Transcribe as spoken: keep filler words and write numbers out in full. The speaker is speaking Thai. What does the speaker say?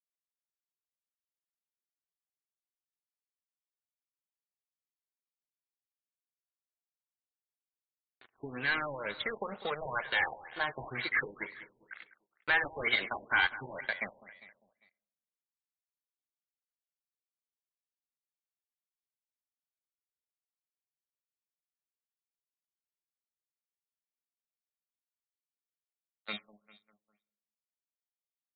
คุณหน้าเว้ยชื่อคุ้นๆนะแต่น่าจะคุ้นชื่อน่าจะเคยเห็นผ่านๆที่หน่วยแต่